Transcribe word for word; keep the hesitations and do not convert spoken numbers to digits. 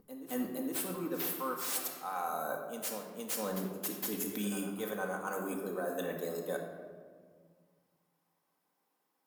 And this, and, and this would be the first uh, insulin insulin to, to, to be given on a, on a weekly rather than a daily dose.